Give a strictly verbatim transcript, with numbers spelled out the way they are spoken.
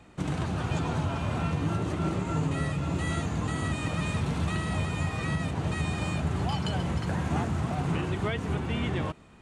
Is it crazy for the